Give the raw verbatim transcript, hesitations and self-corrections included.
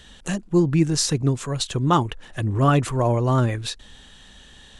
That will be the signal for us to mount and ride for our lives.